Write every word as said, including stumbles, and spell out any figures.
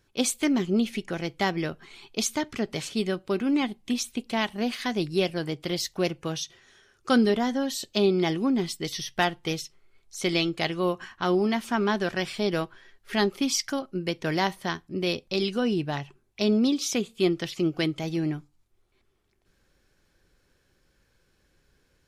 Este magnífico retablo está protegido por una artística reja de hierro de tres cuerpos, con dorados en algunas de sus partes. Se le encargó a un afamado rejero, Francisco Betolaza de Elgoíbar, en mil seiscientos cincuenta y uno.